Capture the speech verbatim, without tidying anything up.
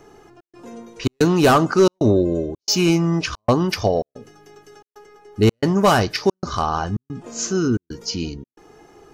平阳歌舞新承宠，帘外春寒赐锦。